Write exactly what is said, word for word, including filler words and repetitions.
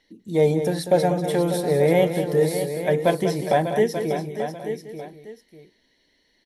Y ahí entonces pasan muchos eventos, entonces hay participantes que,